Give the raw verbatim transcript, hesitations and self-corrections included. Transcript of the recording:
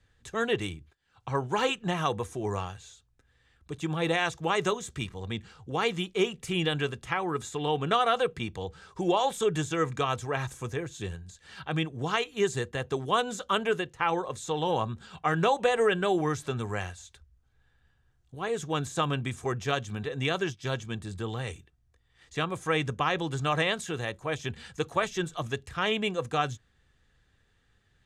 eternity are right now before us. But you might ask, why those people? I mean, why the eighteen under the Tower of Siloam and not other people who also deserved God's wrath for their sins? I mean, why is it that the ones under the Tower of Siloam are no better and no worse than the rest? Why is one summoned before judgment and the other's judgment is delayed? See, I'm afraid the Bible does not answer that question. The questions of the timing of God's